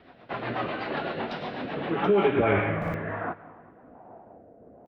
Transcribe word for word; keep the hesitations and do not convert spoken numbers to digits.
Recorded by